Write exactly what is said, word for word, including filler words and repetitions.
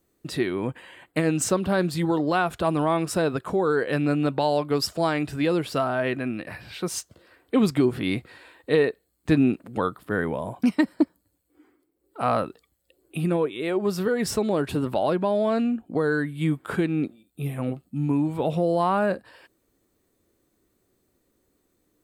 to, and sometimes you were left on the wrong side of the court, and then the ball goes flying to the other side, and it's just, it was goofy. It didn't work very well. uh, you know, it was very similar to the volleyball one, where you couldn't, you know, move a whole lot.